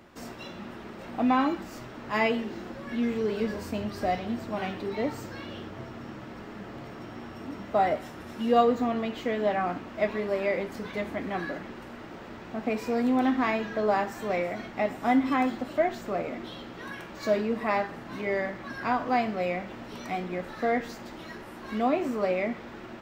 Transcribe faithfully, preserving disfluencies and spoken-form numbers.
amounts. I usually use the same settings when I do this, but you always want to make sure that on every layer it's a different number. Okay, so then you want to hide the last layer and unhide the first layer. So you have your outline layer and your first noise layer